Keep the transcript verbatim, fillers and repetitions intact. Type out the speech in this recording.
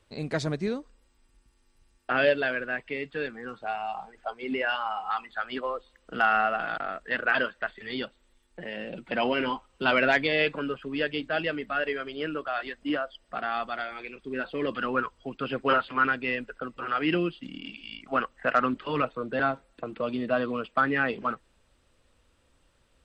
en casa metido? A ver, la verdad es que he hecho de menos a mi familia, a mis amigos. La, la, es raro estar sin ellos. Eh, pero bueno, la verdad que cuando subí aquí a Italia, mi padre iba viniendo cada diez días para, para que no estuviera solo. Pero bueno, justo se fue la semana que empezó el coronavirus y bueno, cerraron todo, las fronteras, tanto aquí en Italia como en España. Y bueno,